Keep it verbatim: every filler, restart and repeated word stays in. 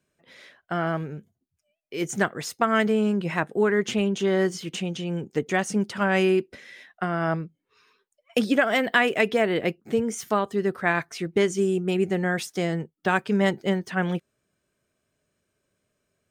Um, it's not responding. You have order changes. You're changing the dressing type. Um, you know, and I, I get it. I, things fall through the cracks. You're busy. Maybe the nurse didn't document in a timely